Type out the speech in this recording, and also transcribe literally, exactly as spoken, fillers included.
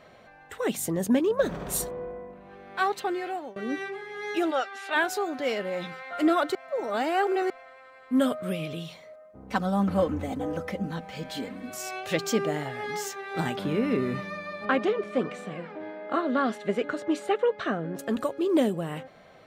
Twice in as many months. Out on your own? You look frazzled, dearie. Not do Not really. Come along home then and look at my pigeons. Pretty birds, like you. I don't think so. Our last visit cost me several pounds and got me nowhere.